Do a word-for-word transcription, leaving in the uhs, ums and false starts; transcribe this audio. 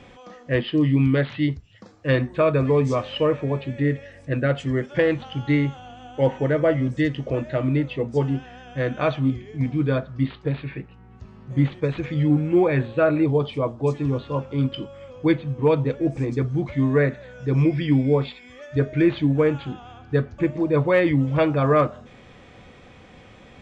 and show you mercy, and tell the Lord you are sorry for what you did and that you repent today of whatever you did to contaminate your body. And as we you do that, be specific. Be specific. You know exactly what you have gotten yourself into, which brought the opening, the book you read, the movie you watched, the place you went to, the people, the where you hang around.